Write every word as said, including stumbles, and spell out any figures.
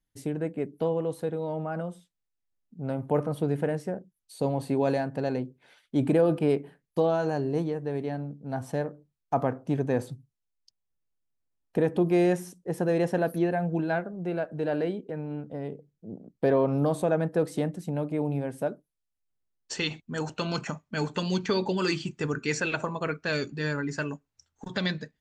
decir de que todos los seres humanos, no importan sus diferencias, somos iguales ante la ley. Y creo que todas las leyes deberían nacer a partir de eso. ¿Crees tú que es, esa debería ser la piedra angular de la, de la ley, en, eh, pero no solamente de Occidente, sino que universal? Sí, me gustó mucho. Me gustó mucho cómo lo dijiste, porque esa es la forma correcta de, de verbalizarlo. Justamente.